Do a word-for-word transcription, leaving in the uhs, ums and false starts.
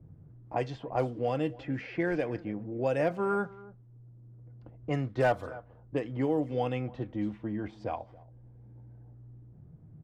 I just I wanted to share that with you. Whatever endeavor that you're wanting to do for yourself,